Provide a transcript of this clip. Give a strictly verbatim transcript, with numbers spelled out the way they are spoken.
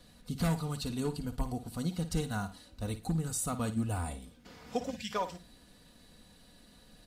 Kikao kama cha leo kimepangwa kufanyika tena tarehe kumi na saba Julai. Huku kikao